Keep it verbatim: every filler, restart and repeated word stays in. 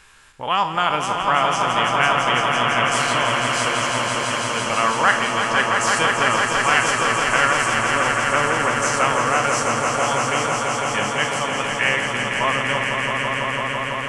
Well, I'm not as surprised in the anatomy of Moonhouse song, but I reckon you take a stick of plaster of Paris and little dough and saleratus and cornmeal and mix them with egg and buttermilk.